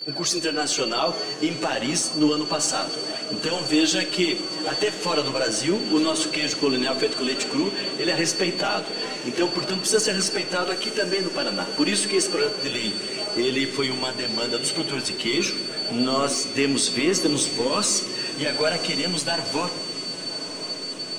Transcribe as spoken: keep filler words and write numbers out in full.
um curso internacional em Paris no ano passado. Então veja que até fora do Brasil o nosso queijo colonial feito com leite cru, ele é respeitado. Então, portanto, precisa ser respeitado aqui também no Paraná. Por isso que esse projeto de lei, ele foi uma demanda dos produtores de queijo. Nós demos vez, demos voz e agora queremos dar voto